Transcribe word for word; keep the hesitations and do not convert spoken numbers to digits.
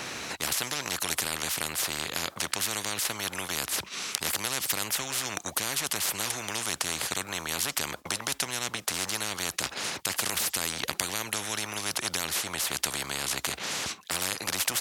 Já jsem byl několikrát ve Francii a vypozoroval jsem jednu věc. Jakmile Francouzům ukážete snahu mluvit jejich rodným jazykem, byť by to měla být jediná věta, tak roztají a pak vám dovolí mluvit i dalšími světovými jazyky. Ale když tu